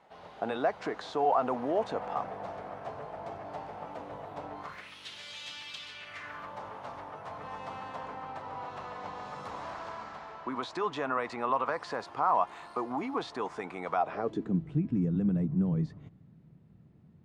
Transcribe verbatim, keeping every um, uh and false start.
An electric saw and a water pump. We were still generating a lot of excess power, but we were still thinking about how to completely eliminate noise